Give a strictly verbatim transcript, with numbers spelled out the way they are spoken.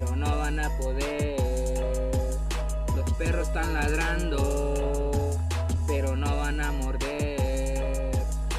pero no van a poder. Los perros están ladrando, pero no van a morder.